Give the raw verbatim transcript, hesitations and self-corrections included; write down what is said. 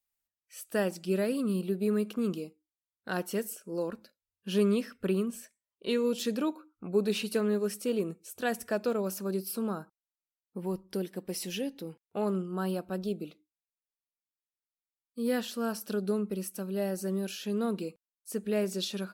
Стать героиней любимой книги. Отец – лорд, жених – принц и лучший друг – будущий темный властелин, страсть которого сводит с ума. Вот только по сюжету он моя погибель. Я шла с трудом, переставляя замерзшие ноги, цепляясь за шероховатые